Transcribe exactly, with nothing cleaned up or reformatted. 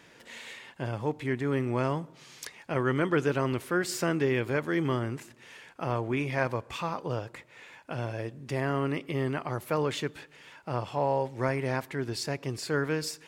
I uh, hope you're doing well. Uh, remember that on the first Sunday of every month, uh, we have a potluck uh, down in our fellowship uh, hall right after the second service.